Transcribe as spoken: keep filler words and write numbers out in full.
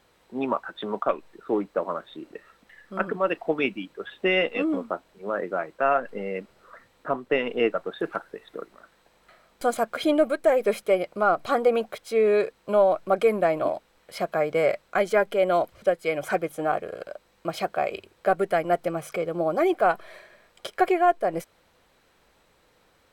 にまあ立ち向かうという、そういったお話です。あくまでコメディとして、うん、この作品は描いた、えー、短編映画として作成しております。その作品の舞台として、まあ、パンデミック中の、まあ、現代の社会でアジア系の人たちへの差別のある、まあ、社会が舞台になってますけれども、何かきっかけがあったんです。